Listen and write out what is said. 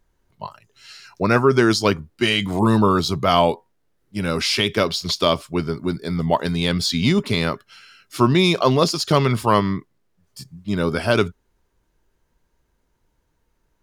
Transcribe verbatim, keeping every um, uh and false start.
mind. Whenever there's like big rumors about, you know, shakeups and stuff within, within the in the M C U camp, for me, unless it's coming from, you know, the head of